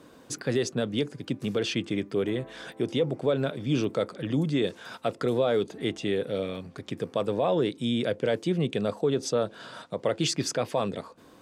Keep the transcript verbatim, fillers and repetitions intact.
Хозяйственные объекты, какие-то небольшие территории. И вот я буквально вижу, как люди открывают эти э, какие-то подвалы, и оперативники находятся практически в скафандрах.